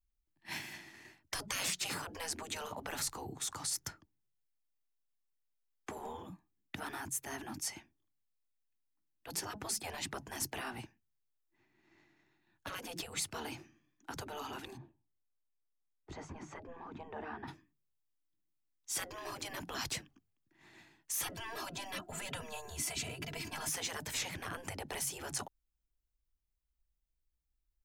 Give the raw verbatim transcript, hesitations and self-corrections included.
Totéž ticho dnes budilo obrovskou úzkost. Půl dvanácté v noci. Docela pozdě na špatné zprávy. Ale děti už spaly a to bylo hlavní. Přesně sedm hodin do rána. Sedm hodin na plač. Sedm hodin na uvědomění si, že i kdybych měla sežrat všechna antidepresiva, co